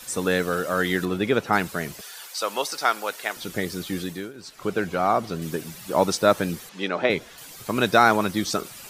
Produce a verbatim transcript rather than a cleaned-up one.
to live or, or a year to live. They give a time frame. So most of the time what campus replacements usually do is quit their jobs and they, all this stuff. And, you know, hey, if I'm going to die, I want to do something.